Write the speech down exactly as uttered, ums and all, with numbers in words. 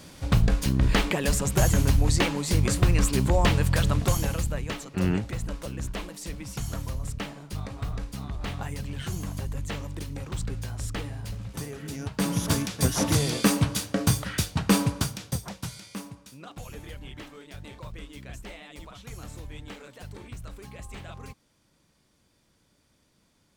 Колеса сдадены в музей, музей весь вынесли вон, и в каждом доме раздается то ли песня, то ли стон, и все висит на волоске. А я гляжу на это дело в древнерусской тоске, древнерусской тоске. На поле древней битвы нет ни копий, ни костей. Они пошли на сувениры для туристов и гостей добры.